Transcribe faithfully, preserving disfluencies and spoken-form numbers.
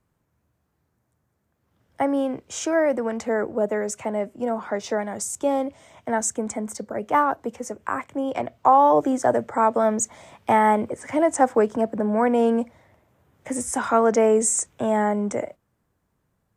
I mean, sure, the winter weather is kind of, you know, harsher on our skin, and our skin tends to break out because of acne and all these other problems, and it's kind of tough waking up in the morning because it's the holidays, and